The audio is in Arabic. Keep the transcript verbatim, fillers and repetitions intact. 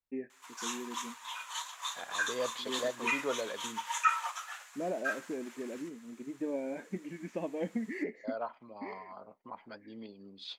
هدية جميلة جدا. هدية بشكلها الجديد ولا القديم؟ لا لا القديم، الجديد ده الجديد دي صعب قوي. يا رحمة رحمة أحمد دي مش